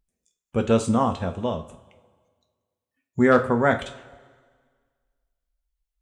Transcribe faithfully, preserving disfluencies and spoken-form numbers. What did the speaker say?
but does not have love. We are correct